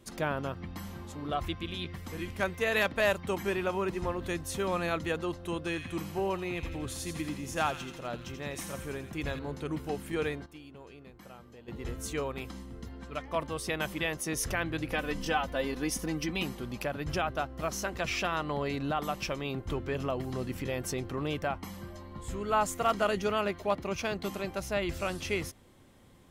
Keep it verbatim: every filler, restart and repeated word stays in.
Scana sulla Fipili. Per il cantiere aperto per i lavori di manutenzione al viadotto del Turboni, possibili disagi tra Ginestra Fiorentina e Montelupo Fiorentino in entrambe le direzioni. Sul raccordo Siena-Firenze, scambio di carreggiata e il restringimento di carreggiata tra San Casciano e l'allacciamento per la uno di Firenze in Pruneta. Sulla strada regionale quattrocentotrentasei Francesca